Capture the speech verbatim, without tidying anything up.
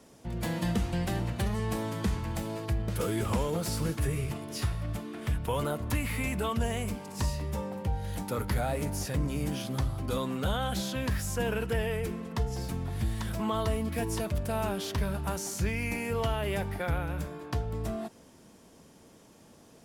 Той голос летить понад тихий Донець, торкається ніжно до наших сердець. Маленька ця пташка, а сила яка.